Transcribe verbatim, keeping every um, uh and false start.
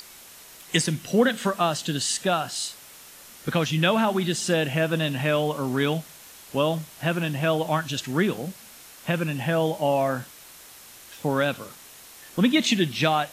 it's important for us to discuss, because you know how we just said heaven and hell are real? Well, heaven and hell aren't just real. Heaven and hell are forever. Let me get you to jot